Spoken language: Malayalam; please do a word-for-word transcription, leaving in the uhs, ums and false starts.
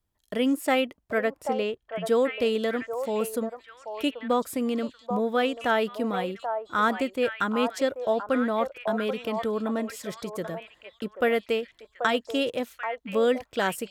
റിംഗ്സൈഡ് പ്രൊഡക്ട്സിലെ ജോ ടെയ്ലറും ഫോസും കിക്ക് ബോക്സിംഗിനും മുവൈ തായിയ്ക്കുമായി ആദ്യത്തെ amateur open north American tournament സൃഷ്ടിച്ചത്, ഇപ്പഴത്തെ I K F world classic